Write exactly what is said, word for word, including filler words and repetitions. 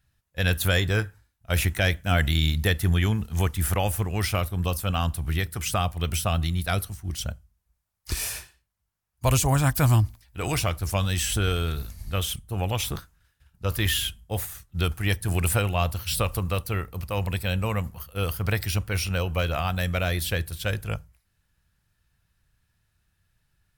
En het tweede, als je kijkt naar die dertien miljoen... wordt die vooral veroorzaakt omdat we een aantal projecten op stapel hebben staan... die niet uitgevoerd zijn. Wat is de oorzaak daarvan? De oorzaak daarvan is, uh, dat is toch wel lastig. Dat is of de projecten worden veel later gestart... omdat er op het ogenblik een enorm uh, gebrek is aan personeel... bij de aannemerij, et cetera, et cetera.